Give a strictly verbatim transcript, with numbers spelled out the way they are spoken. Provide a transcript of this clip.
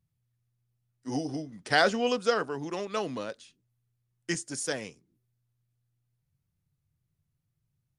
who, who casual observer who don't know much, it's the same.